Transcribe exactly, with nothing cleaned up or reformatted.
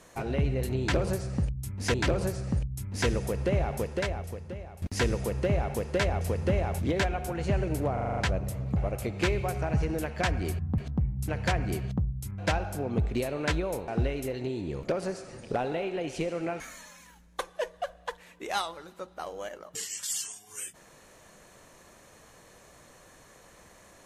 La ley del niño. Entonces, se, entonces se lo cuetea, cuetea, cuetea, se lo cuetea, cuetea, cuetea. Llega la policía, lo enguardan. ¿Para que qué va a estar haciendo en la calle? En la calle. Tal como me criaron a yo. La ley del niño. Entonces, la ley la hicieron al... Diablo, esto está bueno.